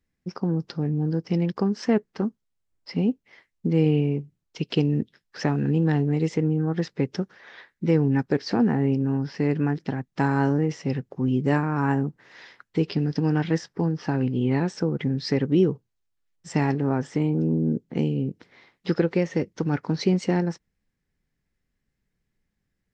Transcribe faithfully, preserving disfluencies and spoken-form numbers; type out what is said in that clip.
Y como todo el mundo tiene el concepto, ¿sí? De, de que, o sea, un animal merece el mismo respeto de una persona, de no ser maltratado, de ser cuidado, de que uno tenga una responsabilidad sobre un ser vivo. O sea, lo hacen, eh, yo creo que es eh, tomar conciencia de las